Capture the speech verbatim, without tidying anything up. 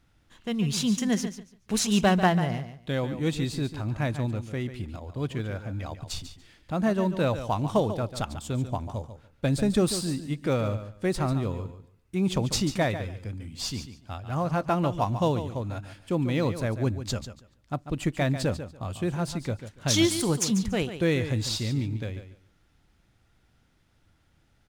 这女性真的是不是一般般的、欸、对，尤其是唐太宗的妃嫔、哦、我都觉得很了不起。唐太宗的皇后叫长孙皇后，本身就是一个非常有英雄气概的一个女性啊，然后她当了皇后以后呢，就没有再问政，她不去干政啊，所以她是一个很知所进退，对，很贤明的